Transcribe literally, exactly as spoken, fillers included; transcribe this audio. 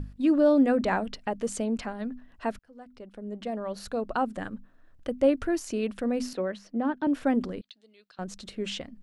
You will, no doubt, at the same time, have collected from the general scope of them that they proceed from a source not unfriendly to the new Constitution,